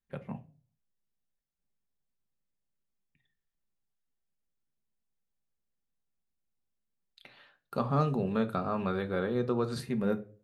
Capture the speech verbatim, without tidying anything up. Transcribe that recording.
कर रहा हूँ। कहाँ घूमे, कहाँ मजे करे, ये तो बस इसकी मदद